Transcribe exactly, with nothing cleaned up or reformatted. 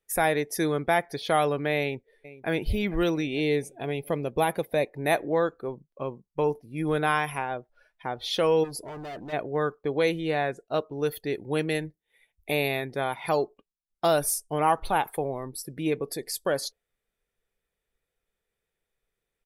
excited too. And back to Charlemagne, I mean, he really is, I mean, from the Black Effect network of, of both you and I have, have shows on that network, the way he has uplifted women and uh, helped us on our platforms to be able to express